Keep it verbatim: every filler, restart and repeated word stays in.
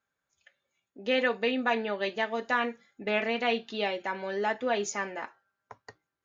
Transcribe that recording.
Gero behin baino gehiagotan berreraikia eta moldatua izan da.